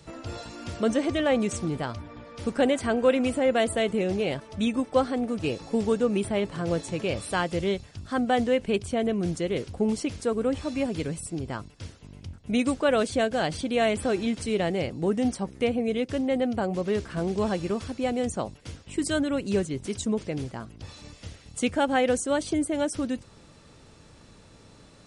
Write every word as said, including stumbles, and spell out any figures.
먼저 헤드라인 뉴스입니다. 북한의 장거리 미사일 발사에 대응해 미국과 한국이 고고도 미사일 방어체계 사드를 한반도에 배치하는 문제를 공식적으로 협의하기로 했습니다. 미국과 러시아가 시리아에서 일주일 안에 모든 적대 행위를 끝내는 방법을 강구하기로 합의하면서 휴전으로 이어질지 주목됩니다. 지카 바이러스와 신생아 소두